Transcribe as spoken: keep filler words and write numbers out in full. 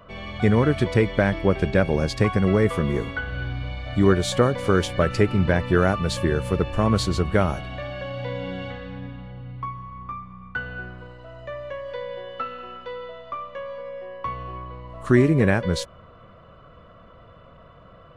In order to take back what the devil has taken away from you, you are to start first by taking back your atmosphere for the promises of God. Creating an atmosphere